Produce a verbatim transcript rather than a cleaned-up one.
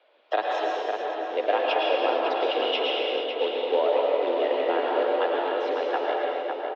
Trazzi, trazzi, le braccia per qualche specie di cedere, o il cuore, quindi arrivando a dimensione tapete.